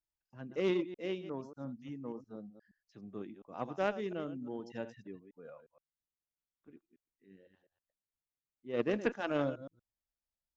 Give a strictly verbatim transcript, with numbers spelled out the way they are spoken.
한 A, A 노선, B 노선 정도 있고, 아부다비는 뭐 지하철이 없고요. 그리고 예, 예 렌트카는